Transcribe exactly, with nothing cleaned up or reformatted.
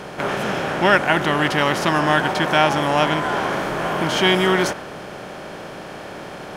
We're at Outdoor Retailer Summer Market two thousand eleven, and Shane, you were just